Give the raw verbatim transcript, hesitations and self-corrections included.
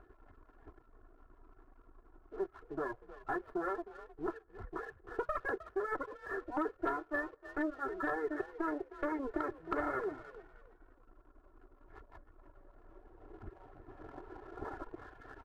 No, I swear, I swear, Mustafa is the greatest thing in this game.